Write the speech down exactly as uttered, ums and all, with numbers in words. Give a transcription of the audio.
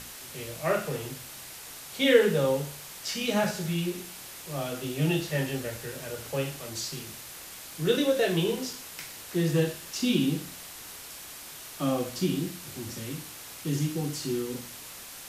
okay, are claimed. Here, though, t has to be uh, the unit tangent vector at a point on C. Really what that means is that t of t, you can say, is equal to